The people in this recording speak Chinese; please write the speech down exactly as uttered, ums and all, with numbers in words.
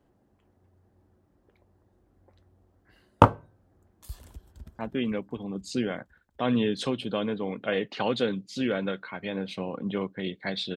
它对应的不同的资源。当你抽取到那种哎调整资源的卡片的时候，你就可以开始